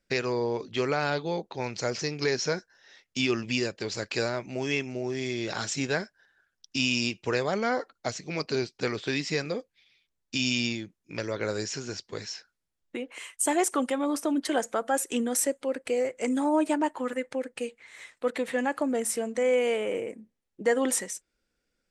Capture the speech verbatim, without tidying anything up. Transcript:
pero yo la hago con salsa inglesa y olvídate, o sea, queda muy, muy ácida y pruébala así como te, te lo estoy diciendo y me lo agradeces después. ¿Sí? ¿Sabes con qué me gustan mucho las papas? Y no sé por qué. eh, No, ya me acordé por qué. Porque fui a una convención de, de dulces.